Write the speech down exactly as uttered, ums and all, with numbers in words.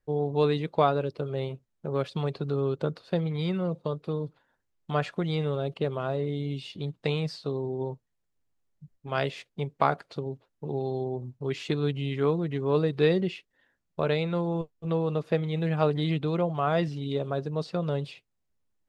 o vôlei de quadra também. Eu gosto muito do tanto feminino quanto masculino, né? Que é mais intenso, mais impacto o, o estilo de jogo de vôlei deles. Porém, no, no, no feminino os rallies duram mais e é mais emocionante.